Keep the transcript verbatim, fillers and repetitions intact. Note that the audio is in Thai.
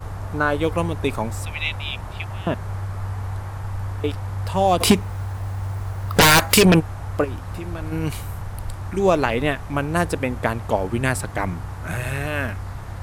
นายกรัฐมนตรีของสวีเดนเองที่ว่าไอ้ท่อที่ก๊าซที่มันปริที่มันรั่วไหลเนี่ยมันน่าจะเป็นการก่อวินาศกรรมอ่า